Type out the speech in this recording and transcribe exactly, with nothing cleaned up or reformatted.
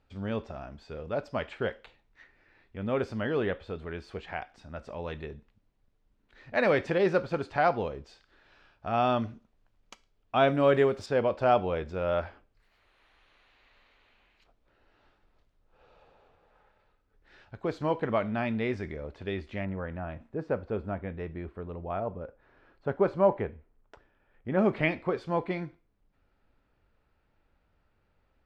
in real time. So that's my trick. You'll notice in my earlier episodes where I just switch hats, and that's all I did. Anyway, today's episode is tabloids. Um, I have no idea what to say about tabloids. Uh, I quit smoking about nine days ago. Today's January ninth. This episode's not going to debut for a little while, but so I quit smoking. You know who can't quit smoking?